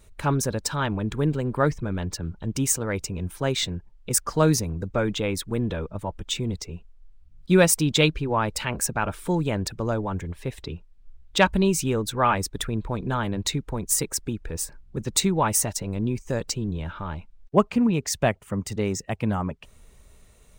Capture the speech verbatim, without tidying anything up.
comes at a time when dwindling growth momentum and decelerating inflation is closing the B O J's window of opportunity. U S D J P Y tanks about a full yen to below one hundred fifty. Japanese yields rise between zero point nine and two point six B P S, with the two Y setting a new thirteen-year high. What can we expect from today's economic